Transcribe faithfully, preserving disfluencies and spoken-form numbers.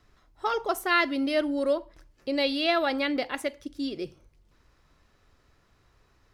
Holko saabi nder wuro ina yeewa nyande aset kikiiɗe.